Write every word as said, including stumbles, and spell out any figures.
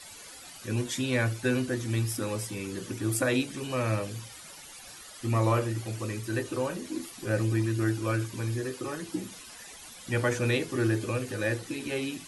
Eu não tinha tanta dimensão assim ainda, porque eu saí de uma, de uma loja de componentes eletrônicos, eu era um vendedor de loja de componentes eletrônicos, me apaixonei por eletrônica, elétrica, e aí